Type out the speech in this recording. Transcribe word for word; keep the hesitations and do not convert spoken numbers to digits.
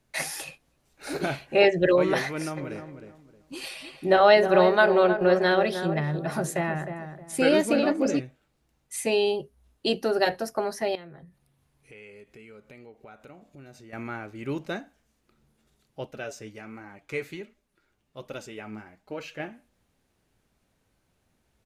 Es Oye, broma. es buen nombre. No, es broma, no, no es nada original. O sea, sí, Pero es así buen le puse. nombre. Sí. ¿Y tus gatos cómo se llaman? Eh, te digo, tengo cuatro. Una se llama Viruta, otra se llama Kefir, otra se llama Koshka